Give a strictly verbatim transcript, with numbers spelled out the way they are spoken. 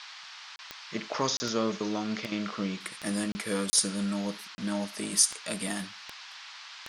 It crosses over Long Cane Creek and then curves to the north-northeast again.